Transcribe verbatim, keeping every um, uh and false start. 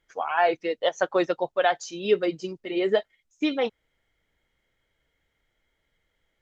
life, essa coisa corporativa e de empresa, se vem